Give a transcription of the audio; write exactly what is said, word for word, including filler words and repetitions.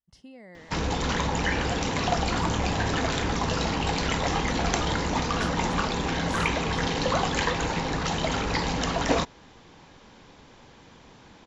Tier.